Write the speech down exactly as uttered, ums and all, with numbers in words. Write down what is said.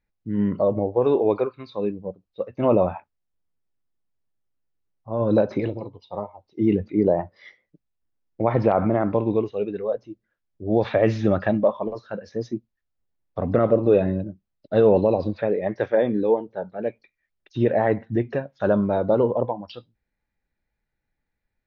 امم اه، ما هو برضه هو جاله اتنين صليبي برضه، صح، اتنين ولا واحد؟ اه لا، تقيله برضه بصراحه، تقيله تقيله يعني. واحد زي عبد المنعم برضه جاله صليبي دلوقتي، وهو في عز ما كان بقى خلاص خد اساسي. فربنا برضه يعني. ايوه والله العظيم فعلا، يعني انت فاهم اللي هو انت بقالك كتير قاعد دكه، فلما بقاله اربع ماتشات.